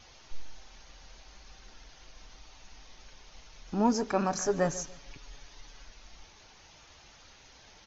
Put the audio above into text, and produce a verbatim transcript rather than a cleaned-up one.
музыка мерседес